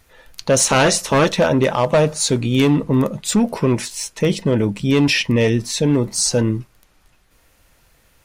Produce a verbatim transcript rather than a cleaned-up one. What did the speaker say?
Das heißt, heute an die Arbeit zu gehen, um Zukunftstechnologien schnell zu nutzen.